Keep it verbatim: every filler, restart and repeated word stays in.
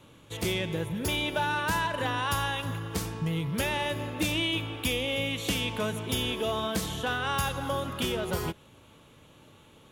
S kérdezd, mi vár ránk, még meddig késik az igazság, mondd ki az, aki